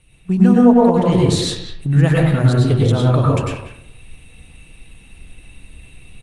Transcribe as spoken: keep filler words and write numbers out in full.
We know what God is and recognize that He is our God.